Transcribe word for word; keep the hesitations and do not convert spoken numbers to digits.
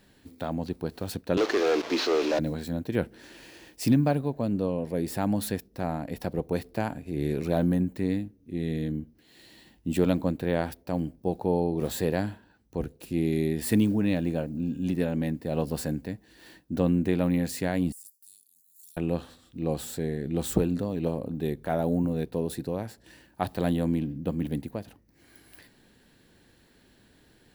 Estábamos dispuestos a aceptar lo que era el piso de la negociación anterior. Sin embargo, cuando revisamos esta, esta propuesta, eh, realmente eh, yo la encontré hasta un poco grosera, porque se ningunea literalmente a los docentes, donde la universidad insiste en los, los, eh, los sueldos de, los, de cada uno de todos y todas hasta el año dos mil veinticuatro.